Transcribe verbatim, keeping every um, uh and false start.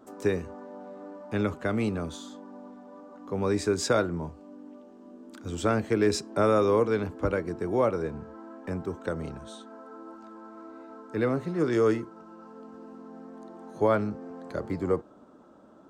en los caminos, como dice el Salmo. A sus ángeles ha dado órdenes para que te guarden en tus caminos. El Evangelio de hoy, Juan capítulo